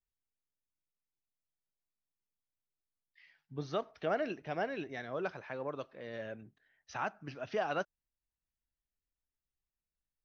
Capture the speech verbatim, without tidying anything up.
بالظبط. كمان ال... كمان ال... يعني اقول لك على حاجه برضك، آم، ساعات بيبقى فيها اعداد.